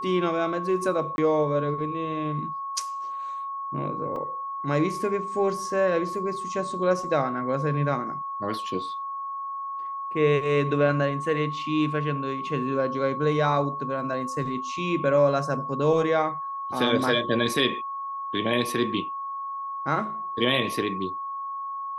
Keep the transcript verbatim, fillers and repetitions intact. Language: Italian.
aveva mezzo iniziato a piovere, quindi non lo so. Ma hai visto che forse, hai visto che è successo con la Sitana, con la Salernitana? Ma che è successo? Che doveva andare in Serie C facendo, cioè doveva giocare i play-out per andare in Serie C, però la Sampdoria se, ha se, man- in serie, rimanere in Serie B. Ah? Rimanere in Serie B.